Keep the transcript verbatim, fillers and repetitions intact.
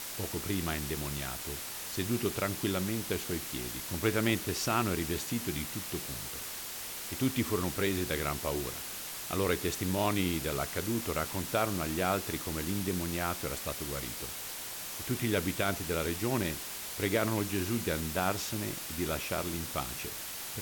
poco prima indemoniato, seduto tranquillamente ai suoi piedi, completamente sano e rivestito di tutto punto. E tutti furono presi da gran paura. Allora i testimoni dell'accaduto raccontarono agli altri come l'indemoniato era stato guarito. E tutti gli abitanti della regione pregarono Gesù di andarsene e di lasciarli in pace,